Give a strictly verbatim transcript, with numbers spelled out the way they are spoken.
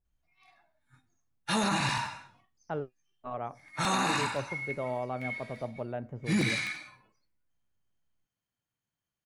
Ah, Allora, ti dico ah. subito la mia patata bollente subito.